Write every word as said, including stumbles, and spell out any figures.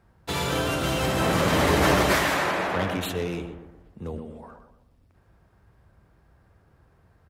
Frankie say no more.